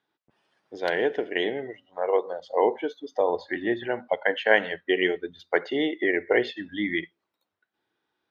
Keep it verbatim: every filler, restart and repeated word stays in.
За это время международное сообщество стало свидетелем окончания периода деспотии и репрессий в Ливии.